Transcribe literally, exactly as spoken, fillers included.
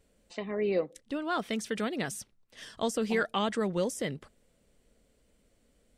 How are you? Doing well. Thanks for joining us. Also here, Audra Wilson.